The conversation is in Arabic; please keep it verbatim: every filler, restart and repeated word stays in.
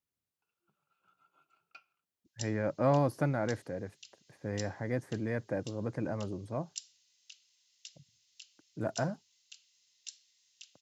هي آه استنى عرفت، عرفت، فهي حاجات في اللي هي بتاعة غابات الأمازون صح؟ لأ؟